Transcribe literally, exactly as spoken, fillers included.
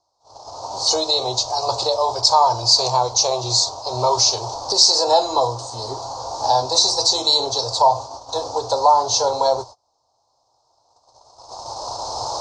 through the image and look at it over time and see how it changes in motion. This is an M mode view, and this is the two D image at the top with the line showing where we